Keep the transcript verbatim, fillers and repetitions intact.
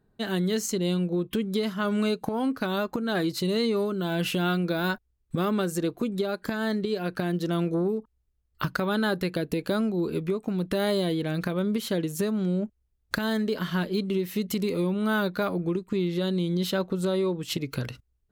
anyetsire ngu turye hamwe konka kunahikireyo nashanga bamazire kurya kandi akangira ngu akaba natekateka ngu ebyokumutayayira nkaba mbisharizemu kandi aha Eid al-Fitr oy'omwaka ogurikwija ninyisha kuzayo obukiri kare.